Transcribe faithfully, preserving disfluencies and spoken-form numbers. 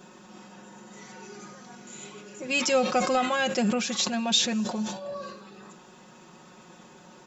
видео как ломают игрушечную машинку.